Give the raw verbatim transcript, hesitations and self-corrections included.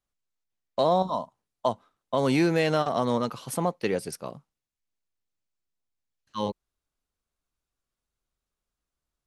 ああ、あ、あの、有名な、あの、なんか挟まってるやつですか？あ